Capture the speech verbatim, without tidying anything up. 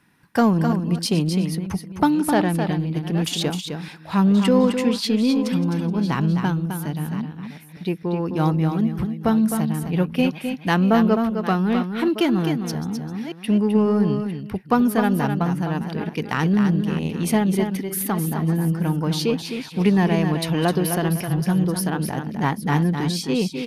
가까운 위치에 있는 북방 사람이라는 느낌을 주죠. 광조 출신인 장만옥은 남방 사람, 그리고 여명은 북방 사람, 이렇게 남방과 북방을 함께 넣었죠. 중국은 북방 사람, 남방 사람도 이렇게 나누는 게 이 사람들의 특성, 나누는 그런 것이 우리나라의 뭐 전라도 사람, 경상도 사람 나, 나, 나누듯이